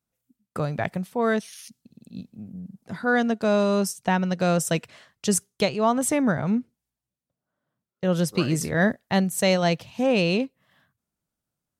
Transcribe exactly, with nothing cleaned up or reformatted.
going back and forth, her and the ghost, them and the ghost, like just get you all in the same room. It'll just be right. easier, and say like, hey,